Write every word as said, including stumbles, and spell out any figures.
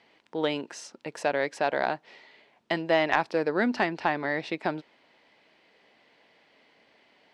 links, et cetera, et cetera. And then after the room time timer, she comes